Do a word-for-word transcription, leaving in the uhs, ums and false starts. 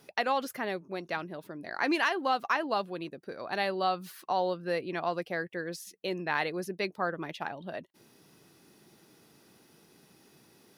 it all just kind of went downhill from there. I mean, I love I love Winnie the Pooh, and I love all of the, you know, all the characters in that. It was a big part of my childhood.